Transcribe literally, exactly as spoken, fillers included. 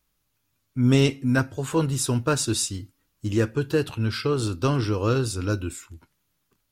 Mais n'approfondissons pas ceci, il y a peut-être une chose dangereuse là-dessous.